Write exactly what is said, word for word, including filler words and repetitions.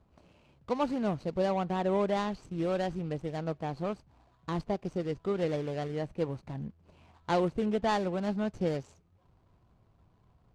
Como si no, se puede aguantar horas y horas investigando casos hasta que se descubre la ilegalidad que buscan. Agustín, ¿qué tal? Buenas noches.